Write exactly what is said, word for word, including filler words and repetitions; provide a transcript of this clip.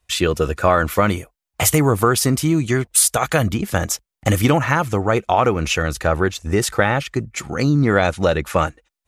shield to the car in front of you. As they reverse into you, you're stuck on defense. And if you don't have the right auto insurance coverage, this crash could drain your athletic fund.